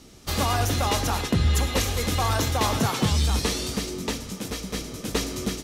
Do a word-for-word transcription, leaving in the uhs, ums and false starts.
Fire starter, twisted fire starter.